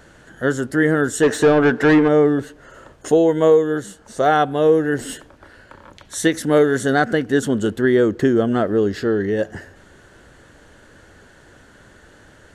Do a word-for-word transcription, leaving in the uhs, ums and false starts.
There's a three hundred six cylinder, three motors, four motors, five motors, six motors, and I think this one's a three oh two. I'm not really sure yet.